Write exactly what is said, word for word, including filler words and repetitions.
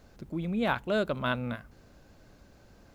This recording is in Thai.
แต่กูยังไม่อยากเลิกกับมันน่ะ